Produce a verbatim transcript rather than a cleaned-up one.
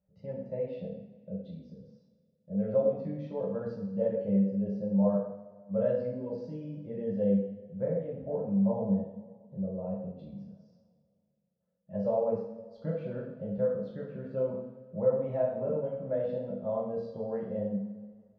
temptation of Jesus. And there's only two short verses dedicated to this in Mark, but as you will see, it is a very important moment in the life of Jesus. As always, Scripture interprets Scripture, so where we have little information on this story and